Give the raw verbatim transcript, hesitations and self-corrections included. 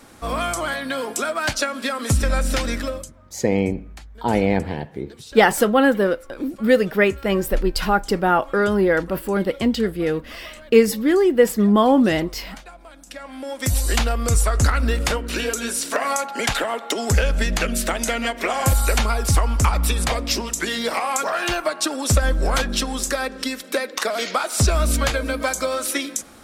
saying, I am happy. Yeah, so one of the really great things that we talked about earlier before the interview is really this moment